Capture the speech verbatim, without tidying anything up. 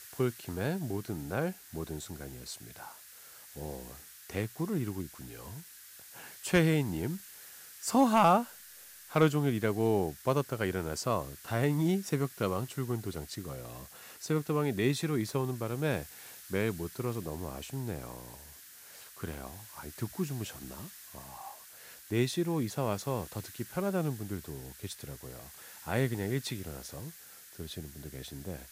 폴킴의 모든 날 모든 순간이었습니다. 어, 대꾸를 이루고 있군요. 최혜인님, 서하 하루 종일 일하고 뻗었다가 일어나서 다행히 새벽다방 출근 도장 찍어요. 새벽다방이 네 시로 이사 오는 바람에 매일 못 들어서 너무 아쉽네요. 그래요? 아이, 듣고 주무셨나? 아, 네 시로 이사 와서 더 듣기 편하다는 분들도 계시더라고요. 아예 그냥 일찍 일어나서 들으시는 분도 계신데